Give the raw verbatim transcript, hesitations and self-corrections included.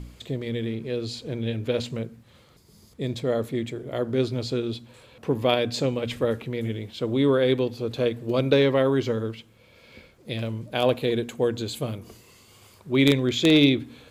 community is an investment into our future. Our businesses provide so much for our community. So we were able to take one day of our reserves and allocate it towards this fund. We didn't receive